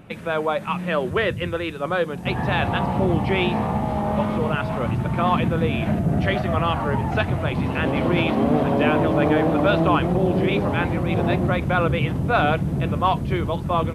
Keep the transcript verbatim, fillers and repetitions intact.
make their way uphill with, in the lead at the moment, eight ten, that's Paul G. Vauxhall Astra is the car in the lead. Chasing on after him in second place is Andy Reid, and downhill they go for the first time. Paul G from Andy Reid, and then Craig Bellamy in third in the Mark two Volkswagen.